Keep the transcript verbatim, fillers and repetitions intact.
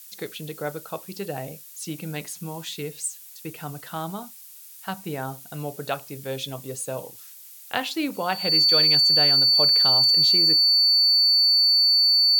description to grab a copy today so you can make small shifts to become a calmer, happier and more productive version of yourself. Ashley Whitehead is joining us today on the podcast, and she is a